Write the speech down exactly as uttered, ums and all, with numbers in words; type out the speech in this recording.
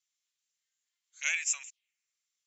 харрисон